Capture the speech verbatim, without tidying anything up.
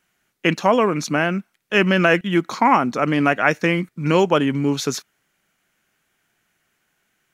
intolerance, man. I mean, like, you can't. I mean, like, I think nobody moves as